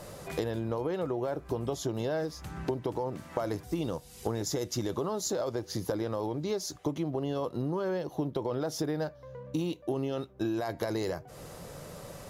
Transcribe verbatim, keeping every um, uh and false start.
en el noveno lugar con doce unidades, junto con Palestino. Universidad de Chile con once, Audax Italiano con diez, Coquimbo Unido nueve, junto con La Serena y Unión La Calera.